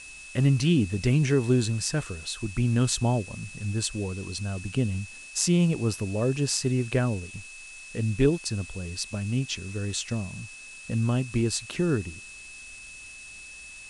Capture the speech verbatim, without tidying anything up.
And indeed, the danger of losing Sepphoris would be no small one in this war that was now beginning, seeing it was the largest city of Galilee, and built in a place by nature very strong, and might be a security